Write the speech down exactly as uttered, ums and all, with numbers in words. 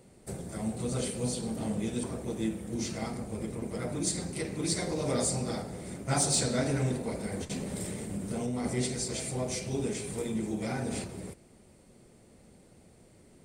Então, todas as forças vão estar unidas para poder buscar, para poder procurar. Por isso que, por isso que a colaboração da, da sociedade é muito importante. Então, uma vez que essas fotos todas forem divulgadas,